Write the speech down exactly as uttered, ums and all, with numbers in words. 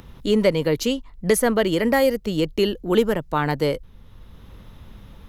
இந்த நிகழ்ச்சி டிசம்பர் இரண்டாயிரத்தி எட்டில் ஒளிபரப்பானது.